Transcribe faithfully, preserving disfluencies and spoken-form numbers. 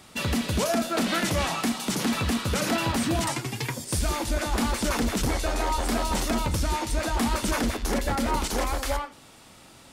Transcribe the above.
Where's the fever? The last one. Sound to the hunter. With the last, last, last sound to the hunter. With the last one, one.